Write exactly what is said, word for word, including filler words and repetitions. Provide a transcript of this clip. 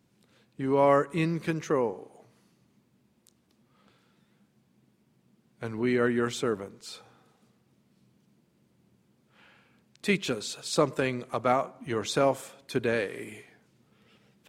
You are in control. And we are your servants. Teach us something about yourself today,